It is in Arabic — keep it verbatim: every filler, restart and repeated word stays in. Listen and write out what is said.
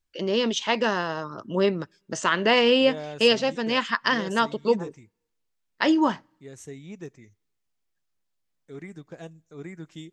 ان هي مش حاجه مهمه، بس عندها هي يا هي شايفه ان هي سيدة حقها يا انها تطلبه. سيدتي ايوه. يا سيدتي، أريدك أن أريدك